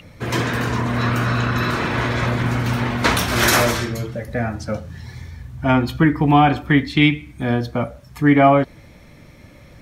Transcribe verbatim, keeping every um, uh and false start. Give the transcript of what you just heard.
And it goes back down. So um, it's a pretty cool mod. It's pretty cheap. Uh, it's about three dollars.